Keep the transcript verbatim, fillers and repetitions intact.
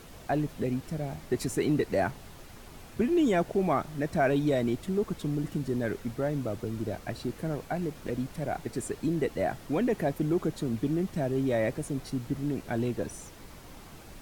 alif ɗari tara da casa'in da ɗaya. Birnin ya koma na tarayya ne tun lokacin mulkin Janar Ibrahim Babangida a shekarar alif ɗari tara da casa'in da ɗaya, wanda kafin lokacin birnin tarayya ya kasance birnin a Lagos.